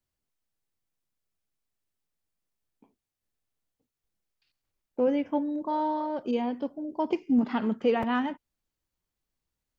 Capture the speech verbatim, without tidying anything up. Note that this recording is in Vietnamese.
Tôi thì không có, ý là tôi không có thích một hẳn một thể loại nào hết.